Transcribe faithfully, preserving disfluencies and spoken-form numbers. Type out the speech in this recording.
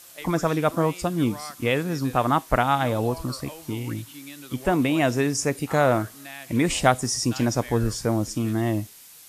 Aí começava a ligar para outros amigos. E aí às vezes um tava na praia, outro não sei o quê. E também, às vezes, você fica... É meio chato você se sentir nessa posição, assim, né?